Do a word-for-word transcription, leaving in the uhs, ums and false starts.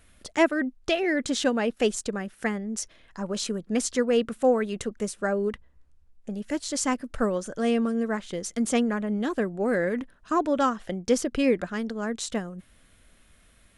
ever dare to show my face to my friends. I wish you had missed your way before you took this road." And he fetched a sack of pearls that lay among the rushes, and saying not another word, hobbled off and disappeared behind a large stone.